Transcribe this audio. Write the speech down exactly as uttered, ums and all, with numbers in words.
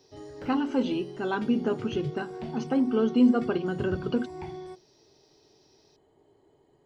Cal afegir que l'àmbit del projecte està inclòs dins del perímetre de protecció.